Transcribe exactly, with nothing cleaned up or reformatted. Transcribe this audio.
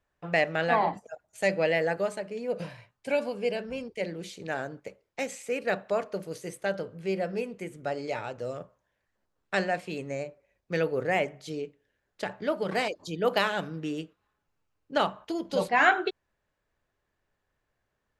Vabbè, ma la Eh. cosa sai qual è? La cosa che io trovo veramente allucinante è se il rapporto fosse stato veramente sbagliato, alla fine me lo correggi. ceh, lo correggi, lo cambi. No, tutto Lo s cambi